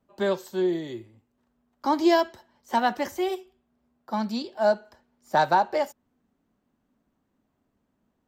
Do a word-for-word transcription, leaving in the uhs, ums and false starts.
percer. Candy hop, ça va percer? Candy hop, ça va percer.